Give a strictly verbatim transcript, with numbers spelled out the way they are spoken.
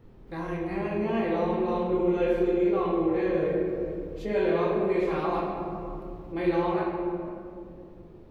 ได้ง่ายง่ายลองลองดูเลยคืนนี้ลองดูได้เลยเชื่อเลยว่าพรุ่งนี้เช้าอ่ะไม่ร้องละ